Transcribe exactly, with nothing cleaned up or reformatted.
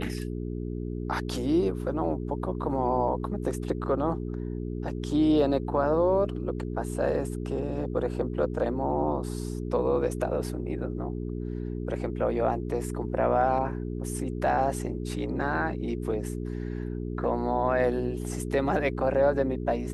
Aquí, bueno, un poco como, ¿cómo te explico, no? Aquí en Ecuador lo que pasa es que, por ejemplo, traemos todo de Estados Unidos, ¿no? Por ejemplo, yo antes compraba cositas en China y pues como el sistema de correos de mi país